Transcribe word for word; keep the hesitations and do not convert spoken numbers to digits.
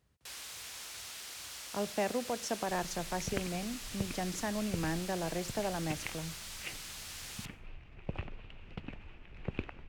El ferro pot separar-se fàcilment mitjançant un imant de la resta de la mescla.